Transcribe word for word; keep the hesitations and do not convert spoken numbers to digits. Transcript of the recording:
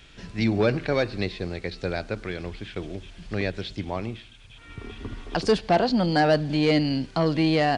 Diuen que vaig néixer en aquesta data, però jo no ho sé segur. No hi ha testimonis. Els teus pares no anaven dient el dia